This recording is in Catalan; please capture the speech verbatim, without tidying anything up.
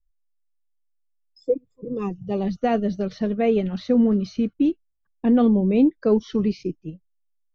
Ser informat de les dades del servei en el seu municipi en el moment que ho sol·liciti.